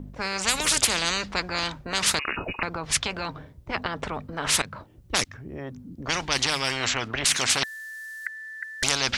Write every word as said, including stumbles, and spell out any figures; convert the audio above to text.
założycielem tego naszego wskiego teatru naszego. Tak, grupa działa już od blisko sześciu, wiele